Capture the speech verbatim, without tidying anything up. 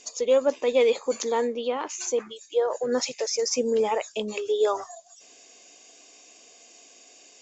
la posterior batalla de Jutlandia se vivió una situación similar en el Lion.